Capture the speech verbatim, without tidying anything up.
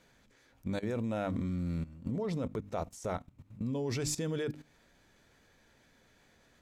наверное, можно пытаться, но уже семь лет